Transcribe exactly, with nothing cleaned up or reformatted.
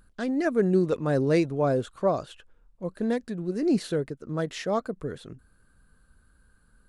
I never knew that my lathe wires crossed, or connected with any circuit that might shock a person.